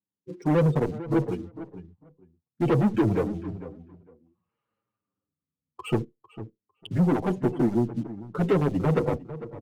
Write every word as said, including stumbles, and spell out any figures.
좋아하는 사람이 물어버려요. 여자 물 때문이라고. 그래서, 미국을 갔을 때, 그, 갔다 가지, 나다 가지.